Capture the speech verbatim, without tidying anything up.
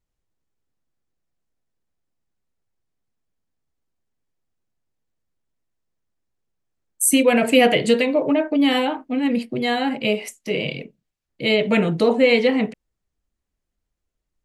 Sí, bueno, fíjate, yo tengo una cuñada, una de mis cuñadas, este, eh, bueno, dos de ellas